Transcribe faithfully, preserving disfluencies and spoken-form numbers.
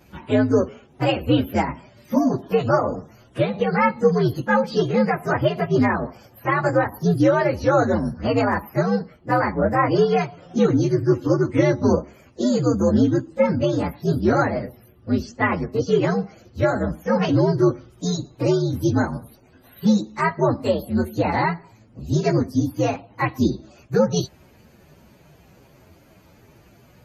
Marcando presença. Futebol. Campeonato Municipal chegando à sua reta final. Sábado às quinze horas jogam Revelação da Lagoa da Areia e Unidos do Sul do Campo. E no domingo também às quinze horas, no Estádio Peixeirão, jogam São Raimundo e Três Irmãos. Se acontece no Ceará, vira notícia aqui do